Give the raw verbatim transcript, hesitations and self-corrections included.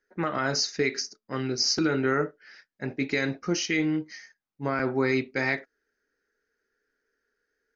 I kept my eyes fixed on the cylinder and began pushing my way back.